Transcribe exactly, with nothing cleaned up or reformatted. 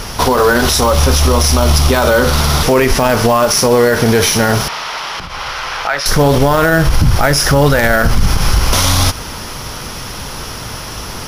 quarter inch, so it fits real snug together. forty-five watt solar air conditioner. Ice cold water, ice cold air.